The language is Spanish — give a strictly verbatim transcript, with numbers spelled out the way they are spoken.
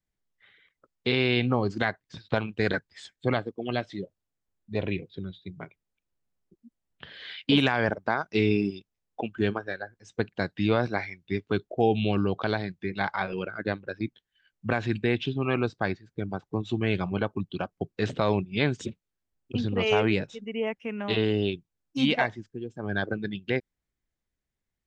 Eh, no, es gratis, es totalmente gratis. Eso lo hace como la ciudad de Río, si no estoy mal. Y Es- la verdad, eh, cumplió demasiadas las expectativas, la gente fue como loca, la gente la adora allá en Brasil. Brasil, de hecho, es uno de los países que más consume, digamos, la cultura pop estadounidense, por si no Increíble, ¿quién sabías. diría que no? Eh, Y y ya, así es que ellos también aprenden inglés.